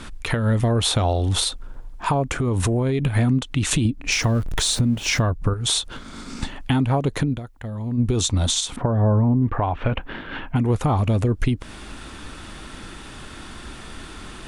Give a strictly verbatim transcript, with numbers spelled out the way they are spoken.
care of ourselves, how to avoid and defeat sharks and sharpers, and how to conduct our own business for our own profit and without other people.